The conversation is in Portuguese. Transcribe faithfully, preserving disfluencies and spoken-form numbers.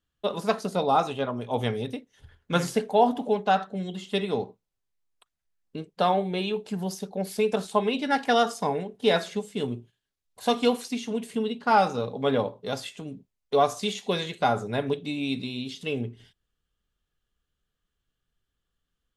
Você tá com seu celular, geralmente, obviamente, mas você corta o contato com o mundo exterior. Então, meio que você concentra somente naquela ação que é assistir o filme. Só que eu assisto muito filme de casa, ou melhor, eu assisto, eu assisto coisas de casa, né? Muito de, de streaming.